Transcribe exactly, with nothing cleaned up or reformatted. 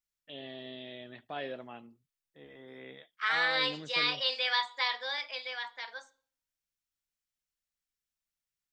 Eh, en Spider-Man. Eh, ay, ay no ya, salió. el de Bastardo, el de Bastardos.